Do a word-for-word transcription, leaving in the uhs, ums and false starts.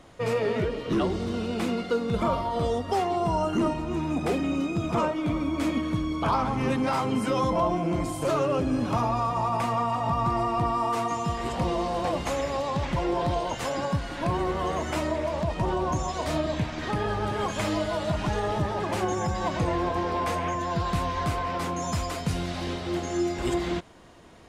lòng tự hào có lúc hùng anh, ta hiên ngang giữa bóng sơn hà.